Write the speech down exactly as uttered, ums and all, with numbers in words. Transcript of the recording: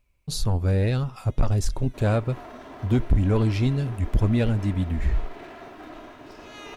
En vert apparaissent concaves depuis l'origine du premier individu.